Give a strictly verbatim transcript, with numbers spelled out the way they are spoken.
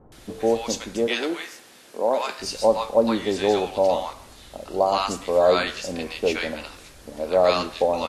enforcement together, together with, right? right? Because I, I use these all the time, time. Uh, lasting for age and achievement. You know, rather than finding